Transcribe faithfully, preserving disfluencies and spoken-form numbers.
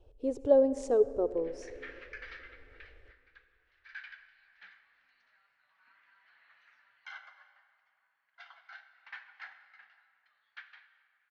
He's blowing soap bubbles.